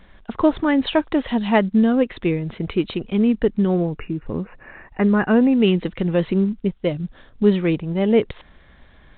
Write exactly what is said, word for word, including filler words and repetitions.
Of course, my instructors had had no experience in teaching any but normal pupils, and my only means of conversing with them was reading their lips.